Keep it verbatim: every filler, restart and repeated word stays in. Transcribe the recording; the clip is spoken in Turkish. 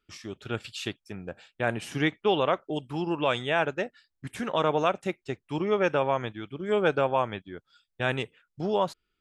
oluşuyor trafik şeklinde. Yani sürekli olarak o durulan yerde bütün arabalar tek tek duruyor ve devam ediyor, duruyor ve devam ediyor. Yani bu